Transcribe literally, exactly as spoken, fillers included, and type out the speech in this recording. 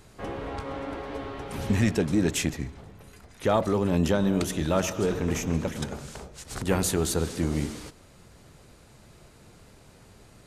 मेरी तकदीर अच्छी थी कि आप लोगों ने अनजाने में उसकी लाश को एयर कंडीशनिंग तक मिला, जहां से वो सरकती हुई